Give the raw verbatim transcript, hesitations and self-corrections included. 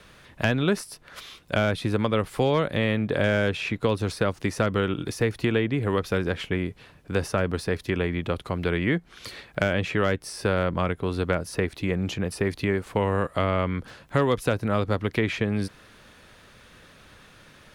analyst. Uh, she's a mother of four, and uh, she calls herself the Cyber Safety Lady. Her website is actually the cyber safety lady dot com dot a u, uh, and she writes um, articles about safety and internet safety for um, her website and other publications.